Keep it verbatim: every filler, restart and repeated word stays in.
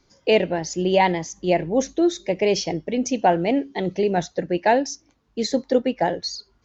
Herbes, lianes i arbustos que creixen principalment en climes tropicals i subtropicals.